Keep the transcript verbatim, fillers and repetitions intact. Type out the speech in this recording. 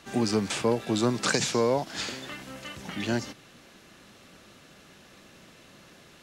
aux hommes forts, aux hommes très forts, bien